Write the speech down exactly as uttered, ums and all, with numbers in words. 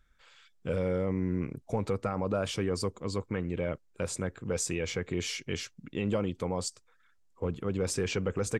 kontratámadásai azok, azok mennyire lesznek veszélyesek, és, és én gyanítom azt, hogy, hogy veszélyesebbek lesznek.